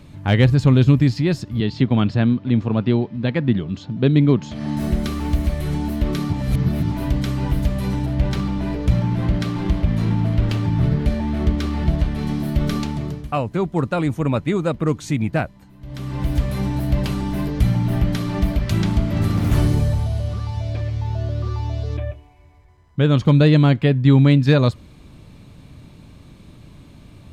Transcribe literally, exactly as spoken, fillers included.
Aquestes són les notícies i així comencem l'informatiu d'aquest dilluns. Benvinguts! El teu portal informatiu de proximitat. Bé, doncs com dèiem aquest diumenge a les